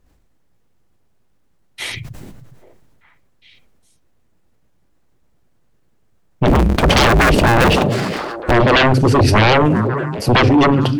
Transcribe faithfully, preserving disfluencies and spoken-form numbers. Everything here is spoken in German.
Ja, das habe ich vielleicht. Aber allerdings muss ich sagen, zum Beispiel eben